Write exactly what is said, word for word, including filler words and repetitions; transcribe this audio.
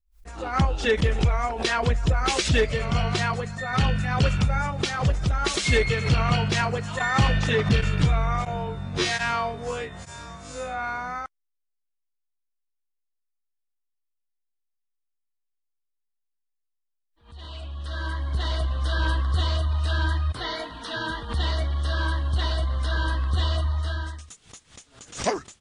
It's all chicken bone, now it's all chicken bone, now it's all, now it's all, now it's all chicken bone, now it's all chicken bone, now it's all.